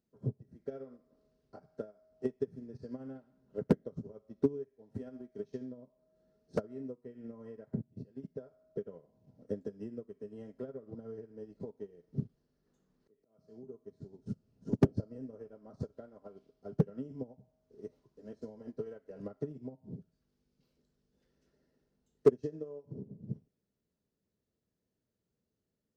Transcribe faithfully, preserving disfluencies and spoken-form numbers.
justificaron hasta este fin de semana respecto a sus actitudes, confiando y creyendo, sabiendo que él no era justicialista, pero entendiendo que tenían claro. Alguna vez él me dijo que, que estaba seguro que sus, sus pensamientos eran más cercanos al, al peronismo, en ese momento era que al macrismo, creyendo